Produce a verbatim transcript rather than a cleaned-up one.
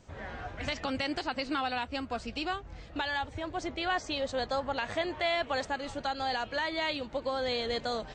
¿Estáis contentos? ¿Hacéis una valoración positiva? Valoración positiva, sí, sobre todo por la gente, por estar disfrutando de la playa y un poco de, de todo.